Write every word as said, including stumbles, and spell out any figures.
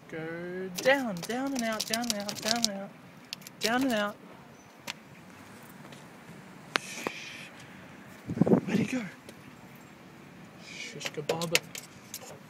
Go down, down and out, down and out, down and out, down and out. Shh. Where'd he go? Shish kebab.